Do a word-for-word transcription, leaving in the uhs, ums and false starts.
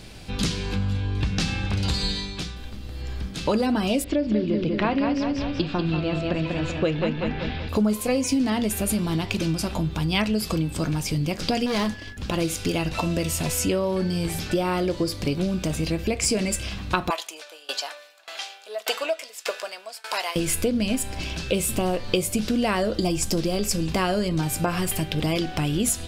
Hola maestros, bibliotecarios y familias Prensa Juego. Como es tradicional, esta semana queremos acompañarlos con información de actualidad para inspirar conversaciones, diálogos, preguntas y reflexiones a partir de ella. El artículo que les proponemos para este mes está, es titulado La historia del soldado de más baja estatura del país,